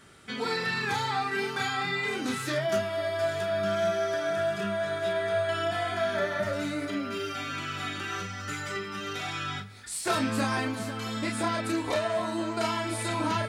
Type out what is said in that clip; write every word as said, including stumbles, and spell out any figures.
Sometimes it's hard to hold on, so hard